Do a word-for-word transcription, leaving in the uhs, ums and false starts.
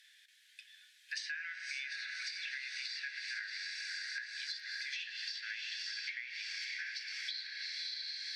The centerpiece was the Trinity Seminary, an institution designed for the training of pastors.